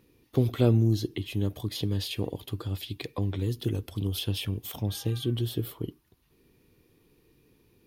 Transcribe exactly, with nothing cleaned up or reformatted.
Pamplamousse est une approximation orthographique anglaise de la prononciation française de ce fruit.